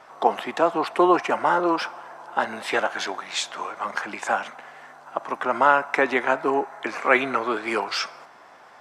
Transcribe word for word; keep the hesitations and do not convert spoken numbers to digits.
concitados todos llamados a anunciar a Jesucristo, a evangelizar, a proclamar que ha llegado el reino de Dios.